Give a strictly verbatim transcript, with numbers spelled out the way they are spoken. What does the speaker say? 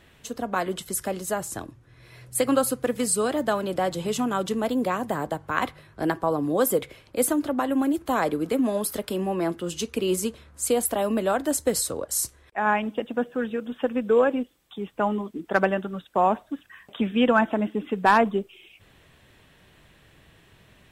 o trabalho de fiscalização. Segundo a supervisora da Unidade Regional de Maringá, da ADAPAR, Ana Paula Moser, esse é um trabalho humanitário e demonstra que em momentos de crise se extrai o melhor das pessoas. A iniciativa surgiu dos servidores que estão no, trabalhando nos postos, que viram essa necessidade